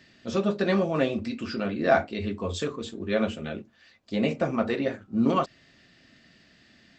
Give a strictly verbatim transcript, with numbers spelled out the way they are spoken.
Nosotros tenemos una institucionalidad, que es el Consejo de Seguridad Nacional, que en estas materias no